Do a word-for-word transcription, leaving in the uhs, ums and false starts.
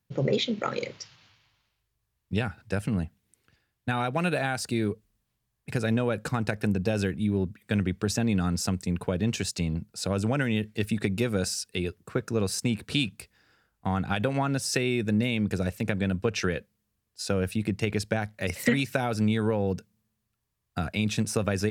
information from it. Yeah, definitely. Now, I wanted to ask you, because I know at Contact in the Desert, you will be going to be presenting on something quite interesting. So I was wondering if you could give us a quick little sneak peek on, I don't want to say the name because I think I'm going to butcher it. So if you could take us back, a three thousand year old uh, ancient civiliza-